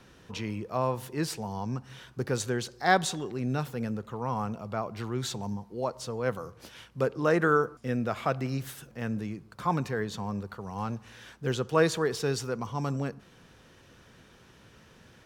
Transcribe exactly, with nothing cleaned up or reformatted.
of Islam, because there's absolutely nothing in the Quran about Jerusalem whatsoever. But later in the hadith and the commentaries on the Quran, there's a place where it says that Muhammad went